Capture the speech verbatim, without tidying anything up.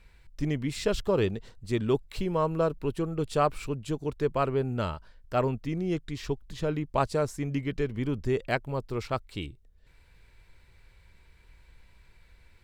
তিনি বিশ্বাস করেন যে লক্ষ্মী মামলার প্রচণ্ড চাপ সহ্য করতে পারবেন না, কারণ তিনি একটি শক্তিশালী পাচার সিন্ডিকেটের বিরুদ্ধে একমাত্র সাক্ষী।